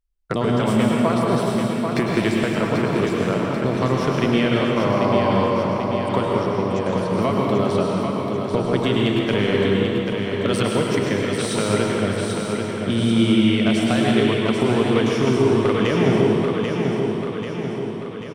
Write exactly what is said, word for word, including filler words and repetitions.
Но в этот момент опасность перестать работать никуда. Ну, хороший пример, сколько уже получается, два года назад уходили некоторые разработчики с рынка и оставили вот такую вот большую проблему